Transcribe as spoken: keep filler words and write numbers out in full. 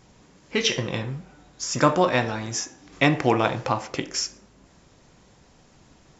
H and M Singapore Airlines and Polar and Puff Cakes